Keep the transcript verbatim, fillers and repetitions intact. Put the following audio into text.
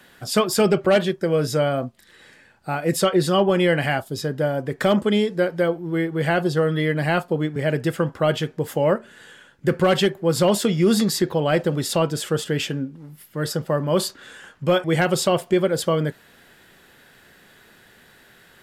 So, so the project was, uh, uh, it's it's not one year and a half. I said uh, the company that, that we, we have is around a year and a half, but we, we had a different project before. The project was also using SQLite, and we saw this frustration first and foremost. But we have a soft pivot as well in the